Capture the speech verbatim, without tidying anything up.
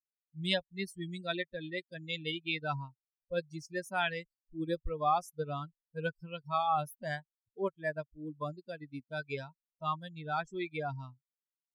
में अपनी स्विमिंग आह्ले टल्ले कन्नै लेई गेदा हा, पर जिसलै साढ़े पूरे प्रवास दरान रक्ख-रखाऽ आस्तै होटलै दा पूल बंद करी दित्ता गेआ तां में निराश होई गेआ हा।